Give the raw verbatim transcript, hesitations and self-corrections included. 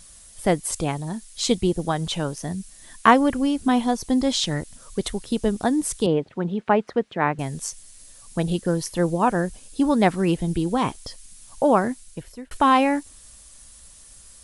said Stana, should be the one chosen, I would weave my husband a shirt which will keep him unscathed when he fights with dragons. When he goes through water, he will never even be wet. Or, if through fire,